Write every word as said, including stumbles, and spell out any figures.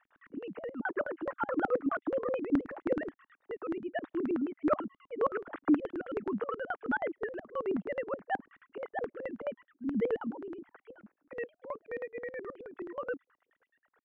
Mi calmato es la falda es más sus reivindicaciones de solicitar su dimisión y Don Lucas es el agricultor de la zona este de la provincia de Huesca que está al frente de la movilización. Es porque los vecinos